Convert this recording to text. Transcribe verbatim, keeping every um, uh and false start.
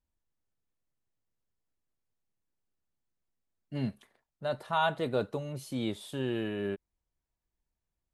嗯，那它这个东西是